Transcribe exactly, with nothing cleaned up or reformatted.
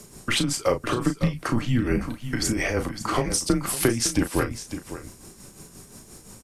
Proportions are perfectly coherent if they have a constant phase difference.